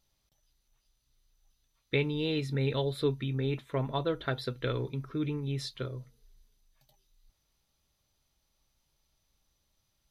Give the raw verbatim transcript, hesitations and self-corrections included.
Beignets may also be made from other types of dough, including yeast dough.